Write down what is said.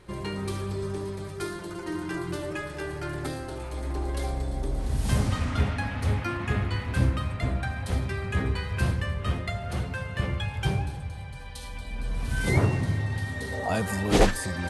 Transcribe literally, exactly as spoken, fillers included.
I've lived through